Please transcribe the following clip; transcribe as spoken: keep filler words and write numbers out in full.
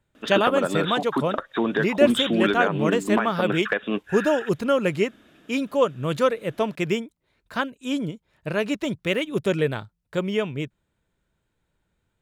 ᱪᱟᱞᱟᱣᱮᱱ ᱥᱮᱨᱢᱟ ᱡᱚᱠᱷᱚᱱ ᱞᱤᱰᱟᱨᱥᱤᱯ ᱞᱮᱛᱟᱲ ᱢᱚᱬᱮ ᱥᱮᱨᱢᱟ ᱦᱟᱹᱵᱤᱡ ᱦᱩᱫᱟᱹ ᱩᱛᱱᱟᱹᱣ ᱞᱟᱹᱜᱤᱫ ᱤᱧ ᱠᱚ ᱱᱚᱡᱚᱨ ᱮᱛᱚᱢ ᱠᱤᱫᱤᱧ ᱠᱷᱟᱱ ᱤᱧ ᱨᱟᱹᱜᱤᱛᱮᱧ ᱯᱮᱨᱮᱡ ᱩᱛᱟᱹᱨ ᱞᱮᱱᱟ ᱾ (ᱠᱟᱹᱢᱤᱭᱟᱹ ᱢᱤᱫ)